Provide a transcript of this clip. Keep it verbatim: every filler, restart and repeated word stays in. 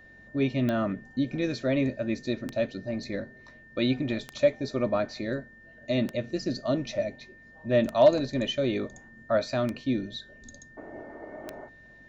we can um, you can do this for any of these different types of things here, but you can just check this little box here, and if this is unchecked, then all that is going to show you are sound cues.